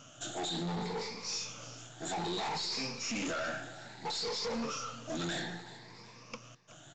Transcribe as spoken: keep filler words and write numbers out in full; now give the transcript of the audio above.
Onze mogelijk is. En van de laatste vier jaar was zelfstandig ondernemer.